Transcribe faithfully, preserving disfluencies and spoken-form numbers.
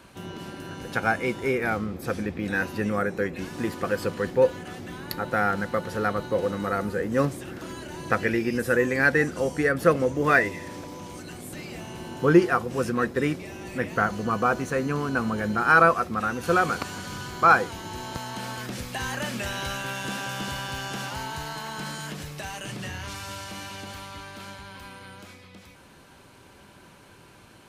At saka eight A M sa Pilipinas, January thirty. Please pakisupport po. At uh, nagpapasalamat po ako ng marami sa inyo. Takiligin na sarili natin. O P M Song, mabuhay! Muli, ako po si Mark Treat. Nagbumabati sa inyo ng magandang araw at maraming salamat. Bye!